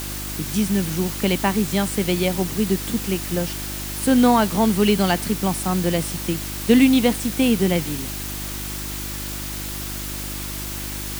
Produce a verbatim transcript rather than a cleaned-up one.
Les dix-neuf jours que les Parisiens s'éveillèrent au bruit de toutes les cloches, sonnant à grande volée dans la triple enceinte de la cité, de l'université et de la ville.